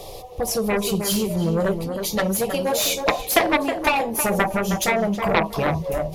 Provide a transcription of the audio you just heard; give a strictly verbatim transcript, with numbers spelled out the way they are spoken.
Posuwał się dziwnym, rytmicznym, z jakiegoś obcego mi tańca zapożyczonym krokiem.